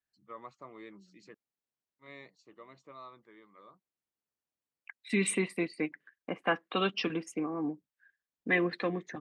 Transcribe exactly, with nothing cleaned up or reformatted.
Roma está muy bien. Y se come, se come extremadamente bien, ¿verdad? Sí, sí, sí, sí. Está todo chulísimo, vamos. Me gustó mucho.